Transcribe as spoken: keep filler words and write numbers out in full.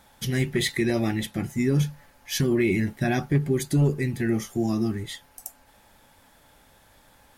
Los naipes quedaban esparcidos sobre el zarape puesto entre los jugadores.